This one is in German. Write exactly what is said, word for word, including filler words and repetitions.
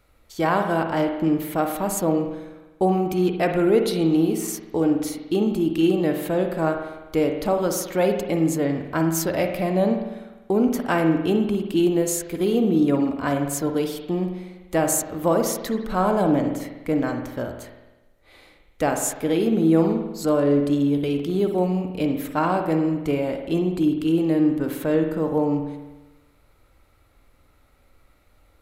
Jahre alten Verfassung, um die Aborigines und indigene Völker der Torres Strait-Inseln anzuerkennen und ein indigenes Gremium einzurichten, das Voice to Parliament genannt wird. Das Gremium soll die Regierung in Fragen der indigenen Bevölkerung